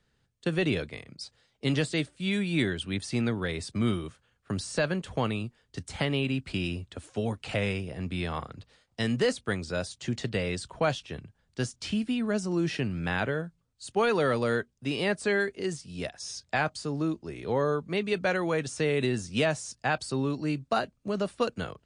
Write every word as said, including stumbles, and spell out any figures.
To video games. In just a few years, we've seen the race move from seven twenty to ten eighty p to four K and beyond. And this brings us to today's question. Does T V resolution matter? Spoiler alert, the answer is yes, absolutely. Or maybe a better way to say it is yes, absolutely, but with a footnote.